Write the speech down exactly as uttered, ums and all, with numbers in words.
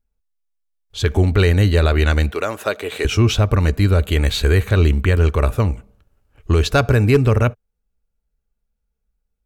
Se cumple en ella la bienaventuranza que Jesús ha prometido a quienes se dejan limpiar el corazón. Lo está aprendiendo rápidamente.